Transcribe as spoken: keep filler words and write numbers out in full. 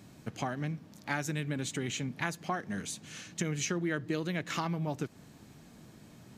department, as an administration, as partners, to ensure we are building a Commonwealth of